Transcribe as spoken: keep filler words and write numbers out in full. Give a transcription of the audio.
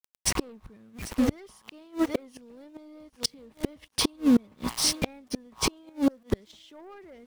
escape room. This game is limited to fifteen minutes, and the team with the shortest